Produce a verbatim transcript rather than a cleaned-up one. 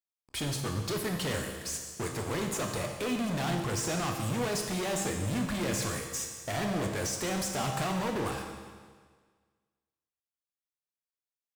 Options from different carriers, with the rates up to eighty-nine percent off U S P S and U P S rates, and with the Stamps dot com mobile app.